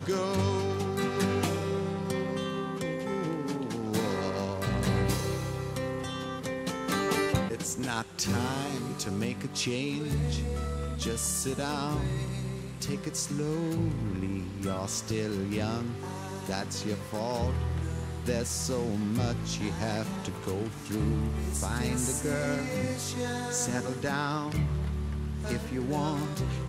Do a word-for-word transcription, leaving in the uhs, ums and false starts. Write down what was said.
go. It's not time to make a change. Just sit down, take it slowly. You're still young, that's your fault. There's so much you have to go through. Find a girl, settle down if you want.